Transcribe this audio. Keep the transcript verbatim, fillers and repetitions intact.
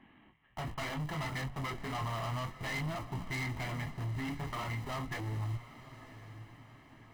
Esperem que amb aquesta versió nova de la nostra eina us sigui encara més senzill catalanitzar el Telegram.